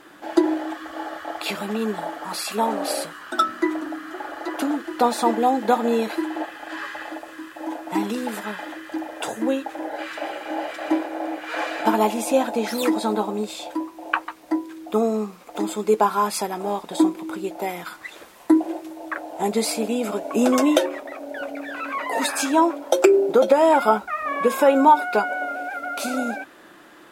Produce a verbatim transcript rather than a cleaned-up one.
qui rumine en silence, tout en semblant dormir. Un livre troué par la lisière des jours endormis, dont on se débarrasse à la mort de son propriétaire. Un de ces livres inouïs, croustillants d'odeurs, de feuilles mortes, qui